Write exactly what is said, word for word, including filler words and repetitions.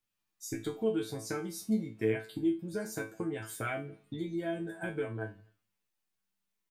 C'est au cours de son service militaire qu'il épousa sa première femme, Liliane Habermann.